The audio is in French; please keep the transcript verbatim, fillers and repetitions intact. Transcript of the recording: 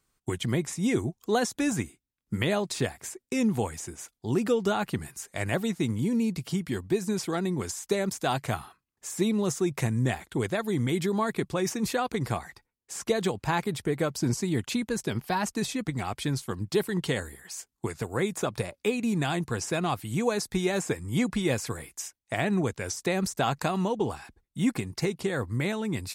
which makes you less busy. Mail checks, invoices, legal documents, and everything you need to keep your business running with Stamps dot com. Seamlessly connect with every major marketplace and shopping cart. Schedule package pickups and see your cheapest and fastest shipping options from different carriers, with rates up to eighty-nine percent off U S P S and U P S rates. And with the Stamps dot com mobile app, you can take care of mailing and